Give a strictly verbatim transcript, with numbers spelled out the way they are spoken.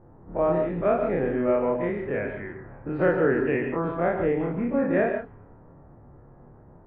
While he's busting in the new L L K statue. The Secretary of State first back when he played the